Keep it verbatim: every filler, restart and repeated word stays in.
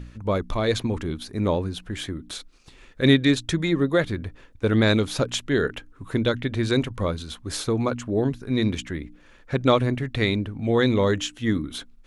by pious motives in all his pursuits, and it is to be regretted that a man of such spirit, who conducted his enterprises with so much warmth and industry, had not entertained more enlarged views,